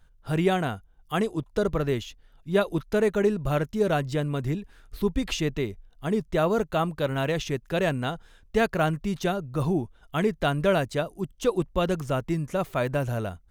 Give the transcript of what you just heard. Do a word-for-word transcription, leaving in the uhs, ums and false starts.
हरियाणा आणि उत्तर प्रदेश या उत्तरेकडील भारतीय राज्यांमधील सुपीक शेते आणि त्यावर काम करणाऱ्या शेतकऱ्यांना त्या क्रांतीच्या गहू आणि तांदळाच्या उच्च उत्पादक जातींचा फायदा झाला.